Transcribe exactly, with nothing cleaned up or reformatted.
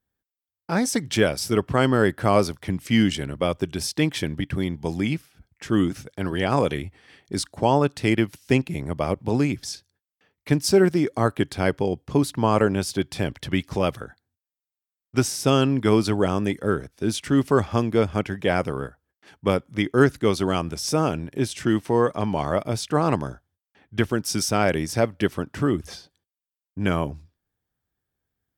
I suggest that a primary cause of confusion about the distinction between belief, truth, and reality is qualitative thinking about beliefs. Consider the archetypal postmodernist attempt to be clever. The sun goes around the earth is true for Hunga hunter-gatherer, but the earth goes around the sun is true for Amara astronomer. Different societies have different truths. No.